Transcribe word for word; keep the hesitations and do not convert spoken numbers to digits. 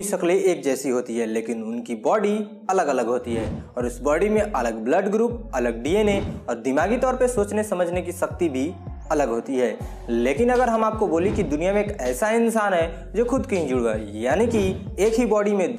शक्लें एक जैसी होती है लेकिन उनकी बॉडी अलग अलग होती है और उस बॉडी में अलग ब्लड ग्रुप, अलग डीएनए और दिमागी तौर पे सोचने समझने की शक्ति भी अलग होती है। लेकिन अगर हम आपको बोली कि दुनिया में एक ऐसा इंसान है जो खुद की ही जुड़वा, यानी कि एक ही बॉडी में